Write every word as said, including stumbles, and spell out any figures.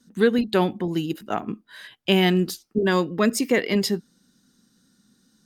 really don't believe them. And, you know, once you get into